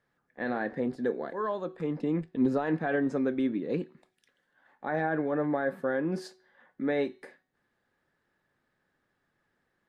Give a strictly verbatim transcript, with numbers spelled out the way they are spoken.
and I painted it white. For all the painting and design patterns on the B B eight, I had one of my friends make